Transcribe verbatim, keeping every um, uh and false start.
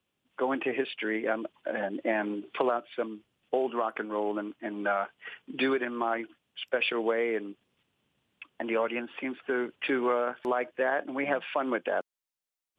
go into history um, and, and pull out some old rock and roll and, and uh, do it in my special way, and and the audience seems to to uh, like that, and we have fun with that.